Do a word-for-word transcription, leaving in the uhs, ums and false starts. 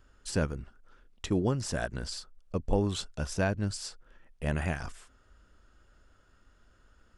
seven. To one sadness, oppose a sadness and a half.